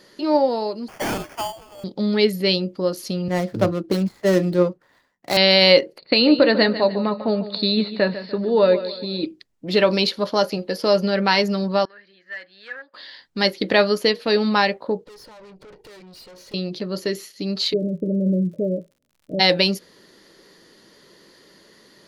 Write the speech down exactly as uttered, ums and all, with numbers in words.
Tenho, não sei, um exemplo, assim, né, que eu estava pensando. Eh, tem, por exemplo, alguma conquista sua que geralmente vou falar assim, pessoas normais não valorizariam, mas que pra você foi um marco pessoal importante, assim, que você se sentiu naquele momento, eh, bem